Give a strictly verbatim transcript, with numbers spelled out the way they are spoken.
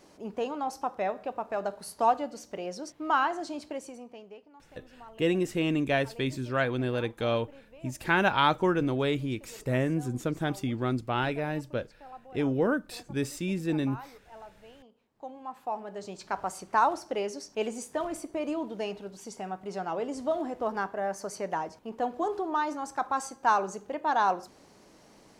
tem o nosso papel, que é o papel da custódia dos presos, mas a gente precisa entender que nós temos uma lei... Getting his hand in guys' faces right when they let it go. He's kind of awkward in the way he extends, and sometimes he runs by guys, but it worked this season, and... Como uma forma da gente capacitar os presos, eles estão esse período dentro do sistema prisional, eles vão retornar para a sociedade. Então, quanto mais nós capacitá-los e prepará-los